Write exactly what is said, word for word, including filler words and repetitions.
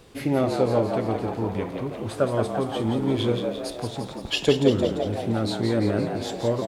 finansował tego typu obiektów. Ustawa o sporcie mówi, że w sposób szczególny finansujemy sport